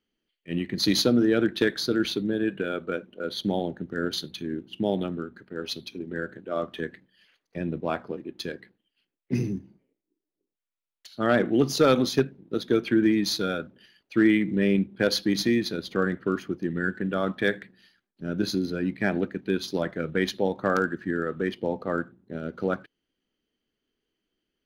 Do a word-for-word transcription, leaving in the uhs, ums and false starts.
And you can see some of the other ticks that are submitted, uh, but uh, small in comparison to, small number in comparison to the American dog tick and the black-legged tick. All right, well let's uh, let's hit let's go through these uh, three main pest species. Uh, starting first with the American dog tick. Uh, this is uh, you kind of look at this like a baseball card. If you're a baseball card uh, collector,